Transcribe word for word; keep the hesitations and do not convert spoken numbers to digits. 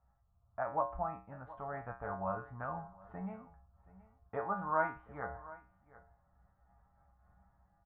at what point in the story that there was no singing? It was right here.